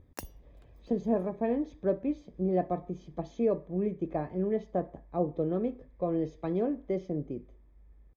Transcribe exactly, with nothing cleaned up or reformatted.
Sense referents propis, ni la participació política en un estat autonòmic com l'espanyol té sentit.